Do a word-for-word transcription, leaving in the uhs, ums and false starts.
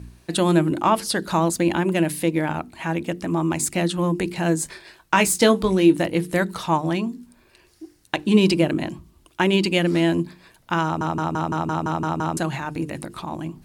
And if an officer calls me, I'm going to figure out how to get them on my schedule, because I still believe that if they're calling, you need to get them in. I need to get them in. Um, um, um, um, um, um, I'm so happy that they're calling.